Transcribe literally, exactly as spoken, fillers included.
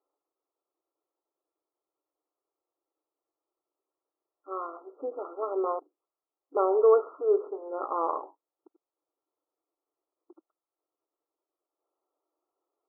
啊，听起来好像还蛮蛮多事情的哦。